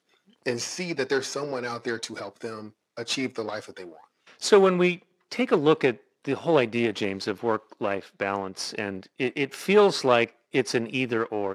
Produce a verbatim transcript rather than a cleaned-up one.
and see that there's someone out there to help them achieve the life that they want. So when we take a look at the whole idea, James, of work-life balance, and it, it feels like it's an either or.